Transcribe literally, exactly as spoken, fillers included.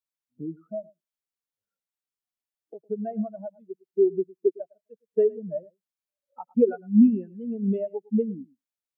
dig själv. Och för mig har det här blivit så viktigt att det säger mig att hela meningen med vårt liv